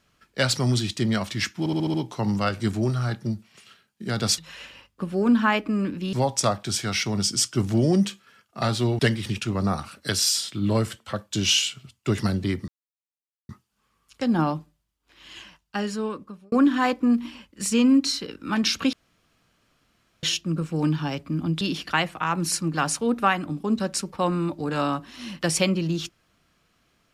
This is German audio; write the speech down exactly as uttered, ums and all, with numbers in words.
Erstmal muss ich dem ja auf die Spur kommen, weil Gewohnheiten, ja, das Gewohnheiten wie Wort sagt es ja schon, es ist gewohnt, also denke ich nicht drüber nach. Es läuft praktisch durch mein Leben. Genau. Also Gewohnheiten sind, man spricht Gewohnheiten und die, ich greife abends zum Glas Rotwein, um runterzukommen, oder das Handy liegt